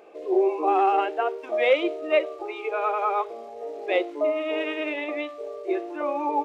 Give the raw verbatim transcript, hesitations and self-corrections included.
Maar dat weet les prieur, bet tu, je troep.